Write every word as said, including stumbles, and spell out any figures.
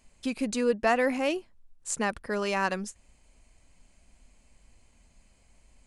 You could do it better, hey? Snapped Curly Adams.